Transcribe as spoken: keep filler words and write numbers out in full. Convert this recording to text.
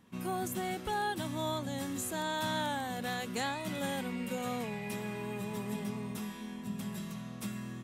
'Cause they burn a hole inside, I gotta let them go.